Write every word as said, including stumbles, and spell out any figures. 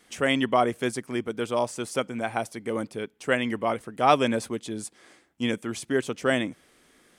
train your body physically, but there's also something that has to go into training your body for godliness, which is, you know, through spiritual training.